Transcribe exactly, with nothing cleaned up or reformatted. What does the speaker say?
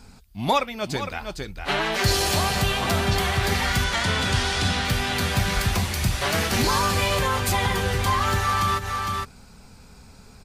Morning ochenta. Morning ochenta. Morning ochenta.